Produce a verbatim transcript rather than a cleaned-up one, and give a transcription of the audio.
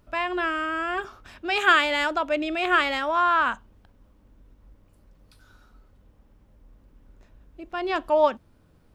แป้งนะไม่หายแล้วต่อไปนี้ไม่หายแล้วว่าพี่ปั้นอย่าโกรธ